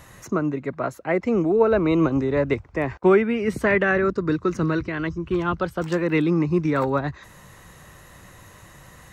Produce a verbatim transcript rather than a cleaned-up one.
इस मंदिर के पास, आई थिंक वो वाला मेन मंदिर है। देखते हैं, कोई भी इस साइड आ रहे हो तो बिल्कुल संभल के आना, क्योंकि यहाँ पर सब जगह रेलिंग नहीं दिया हुआ है।